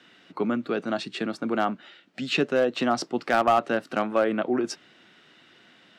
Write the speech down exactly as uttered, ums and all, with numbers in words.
komentujete naši činnost nebo nám píšete, či nás potkáváte v tramvaji, na ulici.